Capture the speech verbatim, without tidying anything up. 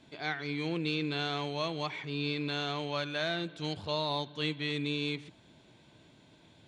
أعيننا ووحينا ولا تخاطبني